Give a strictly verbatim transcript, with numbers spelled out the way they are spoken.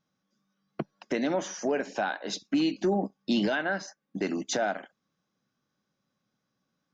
Tenemos fuerza, espíritu y ganas de luchar.